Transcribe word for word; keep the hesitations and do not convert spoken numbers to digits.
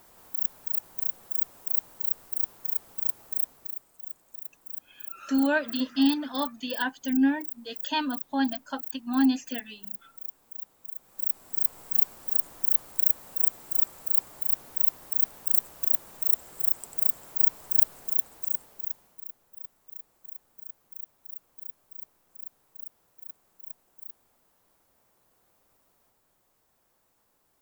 Toward the end of the afternoon, they came upon a Coptic monastery.